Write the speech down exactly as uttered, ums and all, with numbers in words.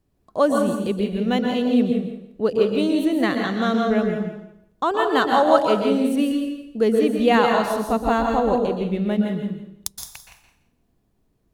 Ozi ebibiman enyim wɔ edwinzi na amambra mu. Ɔno na ɔwɔ edwinzi gbezibia a ɔso papaapa wɔ ebibiman mu.